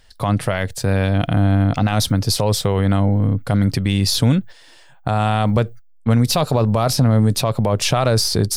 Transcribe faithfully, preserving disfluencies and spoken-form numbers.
contract uh, uh, announcement is also, you know, coming to be soon. Uh, but when we talk about Barca and when we talk about Charas, it's